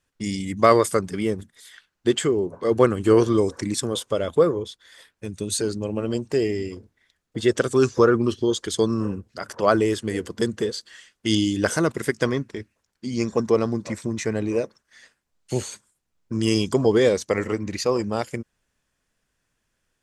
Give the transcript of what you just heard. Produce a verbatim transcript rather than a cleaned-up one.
y va bastante bien. De hecho, eh, bueno, yo lo utilizo más para juegos, entonces normalmente pues, ya trato de jugar algunos juegos que son actuales, medio potentes, y la jala perfectamente. Y en cuanto a la multifuncionalidad, uf, ni como veas, para el renderizado de imagen